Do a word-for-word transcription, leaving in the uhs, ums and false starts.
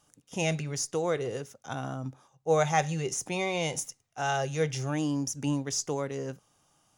can be restorative? Um, or have you experienced uh, your dreams being restorative?